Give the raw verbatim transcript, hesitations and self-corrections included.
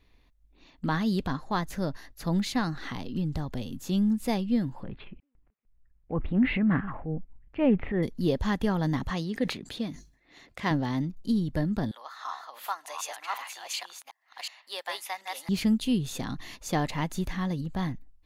蚂蚁把画册从上海运到北京，再运回去。我平时马虎，这次也怕掉了哪怕一个纸片。看完一本本摞好，放在小茶几上。夜半三点，一声巨响，小茶几塌了一半。